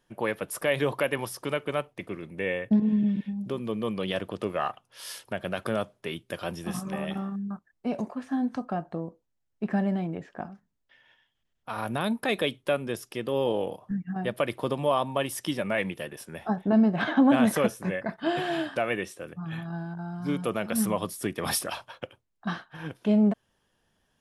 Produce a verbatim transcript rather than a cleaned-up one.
こうやっぱ使えるお金も少なくなってくるんで、うん。どんどんどんどんやることがなんかなくなっていった感じですね。ああ、え、お子さんとかと行かれないんですか？あー、何回か行ったんですけど、はいはい。やっぱり子供はあんまり好きじゃないみたいですね。あ、ダメだ。ハマんあー、なかそうですね。ったか。ダメでしたね。ずっああ、となんかスマそうなんだ。ホつついてました。あ、現代